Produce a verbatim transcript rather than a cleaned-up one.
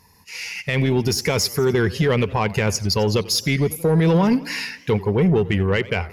And we will discuss further here on the podcast if it's all up to speed with Formula One. Don't go away. We'll be right back.